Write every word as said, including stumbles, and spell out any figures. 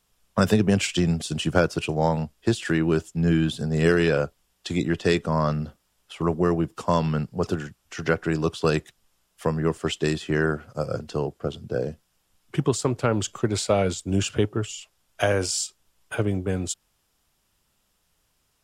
I think it'd be interesting, since you've had such a long history with news in the area, to get your take on sort of where we've come and what the tra- trajectory looks like from your first days here uh, until present day. People sometimes criticize newspapers as having been